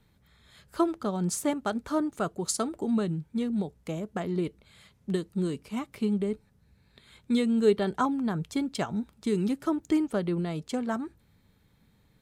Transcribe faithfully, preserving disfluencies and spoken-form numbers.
Không còn xem bản thân và cuộc sống của mình như một kẻ bại liệt được người khác khiêng đến. Nhưng người đàn ông nằm trên chõng dường như không tin vào điều này cho lắm.